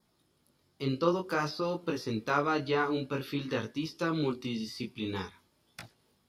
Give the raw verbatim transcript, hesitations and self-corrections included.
En todo caso, presentaba ya un perfil de artista multidisciplinar.